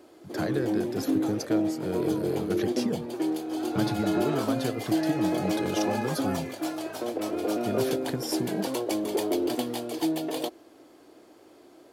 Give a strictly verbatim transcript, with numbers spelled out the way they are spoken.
Teile des Frequenzgangs äh, reflektieren. Manche gehen durch und manche reflektieren und äh, streuen sonst wohin. Den Effekt kennst du auch?